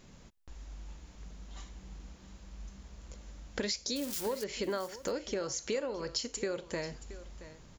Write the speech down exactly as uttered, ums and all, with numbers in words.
прыжки в воду финал в токио с первого четвертое